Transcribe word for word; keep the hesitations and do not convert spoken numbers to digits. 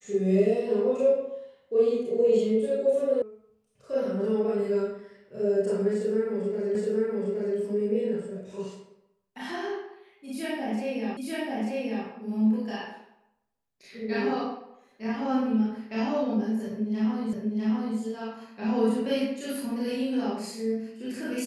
学，然后就我以我以前最过分的课堂上，我把那个呃长辈吃饭让我说把这个吃饭让我说把这个方便面拿出来泡。你居然敢这样，我们不敢。然嗯，后，然后你们，然后我们怎，然后你，然后你知道，然后我就被就从那个英语老师就特别